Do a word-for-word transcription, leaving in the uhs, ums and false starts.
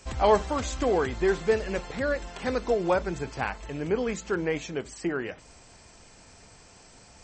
Our first story, there's been an apparent chemical weapons attack in the Middle Eastern nation of Syria.